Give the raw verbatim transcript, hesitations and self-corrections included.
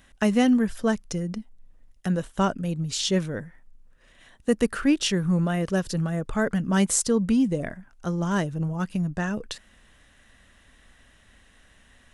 I then reflected, and the thought made me shiver, that the creature whom I had left in my apartment might still be there, alive and walking about.